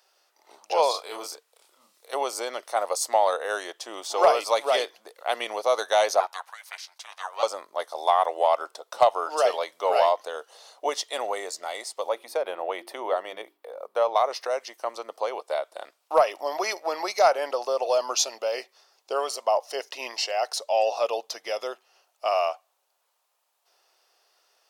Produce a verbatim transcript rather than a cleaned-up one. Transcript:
Just, well, it was it was in a kind of a smaller area too, so right, it was like right. it, I mean, with other guys out there prey fishing too, there wasn't like a lot of water to cover right, to like go right. out there, which in a way is nice, but like you said, in a way too, I mean, it, a lot of strategy comes into play with that. Then right when we when we got into Little Emerson Bay, there was about fifteen shacks all huddled together. Uh,